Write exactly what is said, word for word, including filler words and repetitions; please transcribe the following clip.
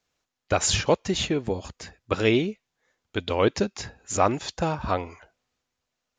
Das schottische Wort "brae" bedeutet „sanfter Hang“.